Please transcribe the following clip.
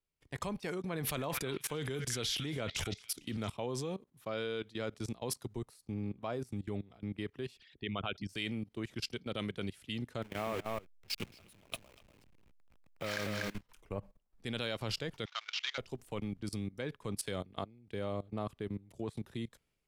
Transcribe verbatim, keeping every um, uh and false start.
Er kommt ja irgendwann im Verlauf der Folge, dieser Schlägertrupp, zu ihm nach Hause, weil die halt diesen ausgebüxten Waisenjungen angeblich, dem man halt die Sehnen durchgeschnitten hat, damit er nicht fliehen kann. Ja, ja, stimmt. Ähm, klar. Den hat er ja versteckt. Dann kam der Schlägertrupp von diesem Weltkonzern an, der nach dem großen Krieg